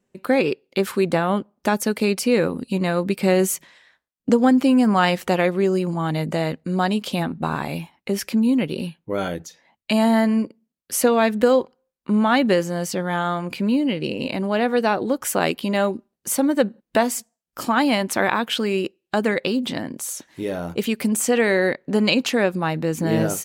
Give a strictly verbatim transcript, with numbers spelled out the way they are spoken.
great. If we don't, that's okay too, you know, because the one thing in life that I really wanted that money can't buy is community. Right. And so I've built my business around community and whatever that looks like. You know, some of the best clients are actually other agents. Yeah. If you consider the nature of my business,